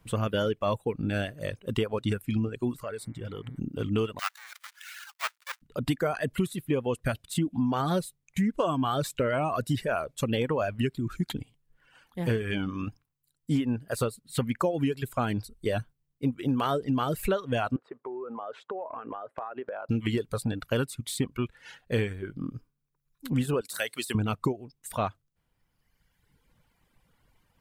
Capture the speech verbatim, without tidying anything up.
så har været i baggrunden af, af, af der, hvor de har filmet. Jeg går ud fra det, som de har lavet, eller noget af det. Og det gør, at pludselig bliver vores perspektiv meget dybere og meget større, og de her tornadoer er virkelig uhyggelige. Ja. Øhm, i en, altså, så vi går virkelig fra en, ja, en, en, meget, en meget flad verden til både en meget stor og en meget farlig verden ved hjælp af sådan en relativt simpel øh, visuel trick, hvis man har gået fra